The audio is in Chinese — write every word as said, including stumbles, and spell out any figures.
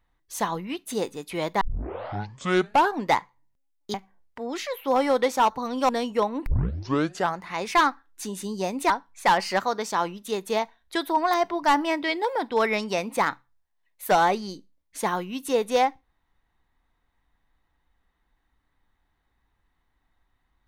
小鱼姐姐觉得最棒的，也不是所有的小朋友能勇敢在讲台上进行演讲。小时候的小鱼姐姐就从来不敢面对那么多人演讲，所以小鱼姐姐